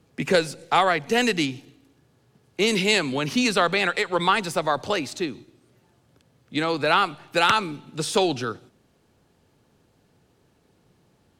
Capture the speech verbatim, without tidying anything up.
Because our identity in him, when he is our banner, it reminds us of our place too. You know, that I'm, that I'm the soldier.